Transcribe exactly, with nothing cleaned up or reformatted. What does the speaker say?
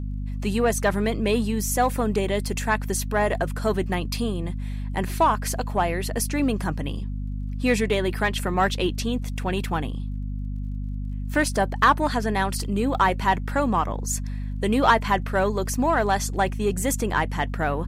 The U S government may use cell phone data to track the spread of covid nineteen, and Fox acquires a streaming company. Here's your Daily Crunch for March eighteenth, twenty twenty. First up, Apple has announced new iPad Pro models. The new iPad Pro looks more or less like the existing iPad Pro,